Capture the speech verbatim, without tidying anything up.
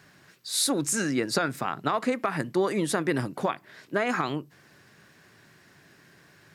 数字演算法，然后可以把很多运算变得很快。那一行